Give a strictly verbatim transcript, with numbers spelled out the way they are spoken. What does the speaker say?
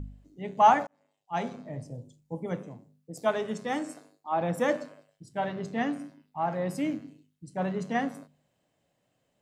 एक part I S H. Okay बच्चों, इसका रेजिस्टेंस आर एस एच, इसका रेजिस्टेंस आर ए सी, इसका रेजिस्टेंस